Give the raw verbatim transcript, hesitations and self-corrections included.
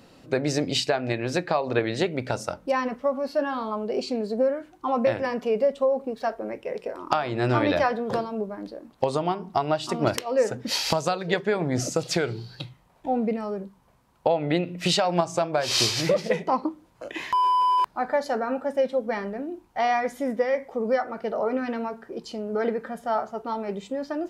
da bizim işlemlerimizi kaldırabilecek bir kasa. Yani profesyonel anlamda işimizi görür ama beklentiyi evet. de çok yükseltmemek gerekiyor. Aynen Tam öyle. Tam ihtiyacımız olan bu bence. O zaman anlaştık, anlaştık mı? Alıyorum. Pazarlık yapıyor muyuz? Satıyorum. on bin alırım. on bin fiş almazsam belki. Tamam. Arkadaşlar ben bu kasayı çok beğendim. Eğer siz de kurgu yapmak ya da oyun oynamak için böyle bir kasa satın almayı düşünüyorsanız